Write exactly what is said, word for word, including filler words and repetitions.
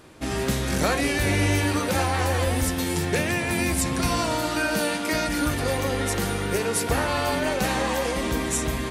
Ga die wereld uit, één seconde, kijk goed rond in ons paradijs.